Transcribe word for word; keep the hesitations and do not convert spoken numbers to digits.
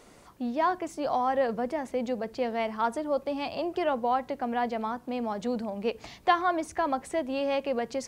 या किसी और वजह से जो बच्चे गैर हाजिर होते हैं इनके रोबोट कमरा जमात में मौजूद होंगे। ताहम इसका मकसद ये है कि बच्चे